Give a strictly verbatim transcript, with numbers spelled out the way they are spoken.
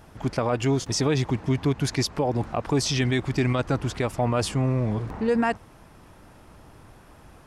J'écoute la radio, mais c'est vrai j'écoute plutôt tout ce qui est sport. Donc après aussi j'aime bien écouter le matin tout ce qui est information. Le matin.